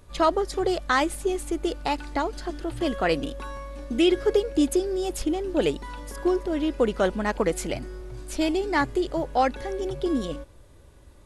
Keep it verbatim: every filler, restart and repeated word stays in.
ছ বছরে আইসিএসসিতে একটাও ছাত্র ফেল করেনি। দীর্ঘদিন টিচিং নিয়ে ছিলেন বলেই স্কুল তৈরির পরিকল্পনা করেছিলেন ছেলে, নাতি ও অর্ধাঙ্গিনীকে নিয়ে।